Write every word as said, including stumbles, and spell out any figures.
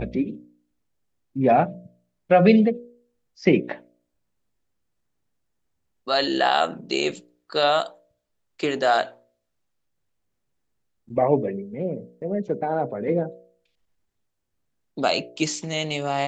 पति या प्रविंद शेख? वल्लभ देव का किरदार। बाहुबली में तुम्हें सताना पड़ेगा भाई, किसने निभाया